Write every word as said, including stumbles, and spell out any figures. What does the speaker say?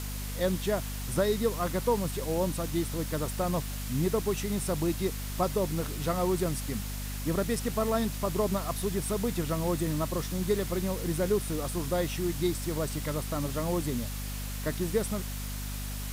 Энча заявил о готовности ООН содействовать Казахстану в недопущении событий, подобных Жаңаөзенским. Европейский парламент, подробно обсудив события в Жаңаөзене, на прошлой неделе принял резолюцию, осуждающую действия властей Казахстана в Жаңаөзене. Как известно,